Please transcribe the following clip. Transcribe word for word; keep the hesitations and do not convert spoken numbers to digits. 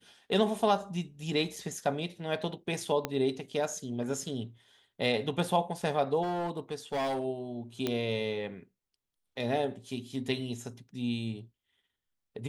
Eu não vou falar de direito especificamente, que não é todo o pessoal de direita que é assim, mas assim, é, do pessoal conservador, do pessoal que é, é, né, que, que tem esse tipo de,